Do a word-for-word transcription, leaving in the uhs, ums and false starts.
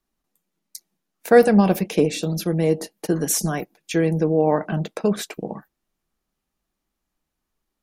Further modifications were made to the Snipe during the war and post-war.